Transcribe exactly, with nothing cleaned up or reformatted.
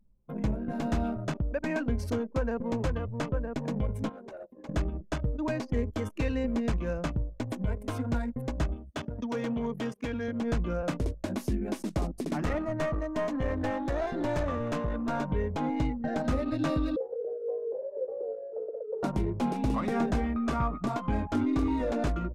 for your love. Baby, you look so incredible, incredible, incredible. I want your love. The way you shake is killing me, girl. Tonight is your night. The way you move is killing me, girl. I'm serious about you. Le le le le le le le le, my baby. Le le le le, my baby. Oh yeah, bring out my baby. Yeah.